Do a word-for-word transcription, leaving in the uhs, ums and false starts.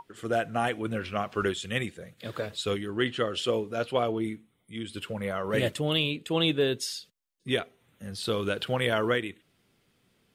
for that night when there's not producing anything. Okay. So your recharge. So that's why we use the twenty hour rating. Yeah, twenty, twenty that's. Yeah. And so that twenty hour rating.